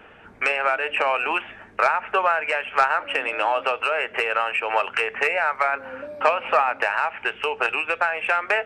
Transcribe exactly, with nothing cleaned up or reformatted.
محور چالوس رفت و برگشت و همچنین آزادراه تهران شمال قطعه اول تا ساعت هفت صبح روز پنجشنبه